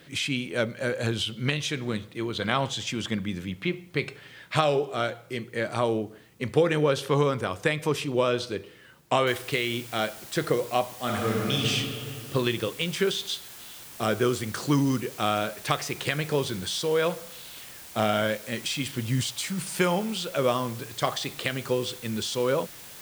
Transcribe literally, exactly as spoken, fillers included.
She um, has mentioned when it was announced that she was going to be the V P pick, how, uh, im how important it was for her and how thankful she was that R F K uh, took her up on her niche political interests. Uh, those include uh, toxic chemicals in the soil. Uh, she's produced two films around toxic chemicals in the soil.